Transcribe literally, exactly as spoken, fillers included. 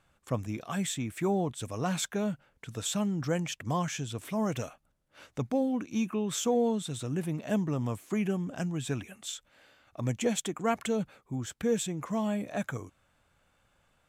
From the icy fjords of Alaska to the sun-drenched marshes of Florida, the bald eagle soars as a living emblem of freedom and resilience, a majestic raptor whose piercing cry echoes